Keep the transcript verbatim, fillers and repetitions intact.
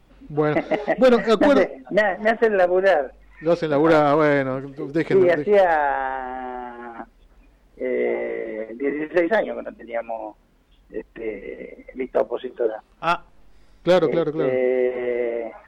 Bueno, bueno, acuerdo... me, me hacen laburar. Lo hacen laburar, bueno, déjenlo. Sí, hacía eh, dieciséis años que no teníamos este, lista opositora. Ah, claro, claro, este, claro.